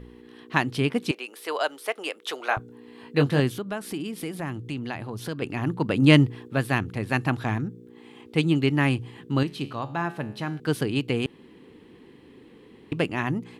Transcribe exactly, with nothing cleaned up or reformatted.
hạn chế các chỉ định siêu âm xét nghiệm trùng lặp, đồng thời giúp bác sĩ dễ dàng tìm lại hồ sơ bệnh án của bệnh nhân và giảm thời gian thăm khám. Thế nhưng đến nay mới chỉ có ba phần trăm cơ sở y tế bệnh án